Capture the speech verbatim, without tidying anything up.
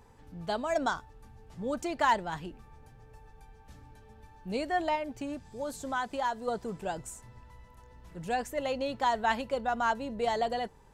દમણમાં મોટી કાર્યવાહી. નેધરલેન્ડથી પોસ્ટમાંથી આવ્યું હતું ડ્રગ્સ. ડ્રગ્સને લઈને કાર્યવાહી કરવામાં આવી. બે અલગ અલગ